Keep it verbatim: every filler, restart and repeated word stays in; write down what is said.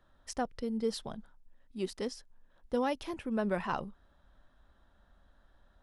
stopped in this one. Use this, though I can't remember how.